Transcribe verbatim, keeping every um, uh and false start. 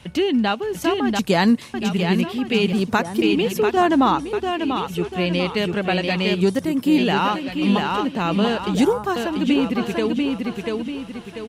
නව සමාජිකයන් ඉදිරිදින කිහිපයේදී පත් කිරීමේ සූදානමක්. යුක්‍රේනයට ප්‍රබල ගණයේ යුද ටැංකියලා මහජනතාව යුරෝපා සංගමයේ ඉදිරිපිට උබේ ඉදිරිපිට උබේ ඉදිරිපිට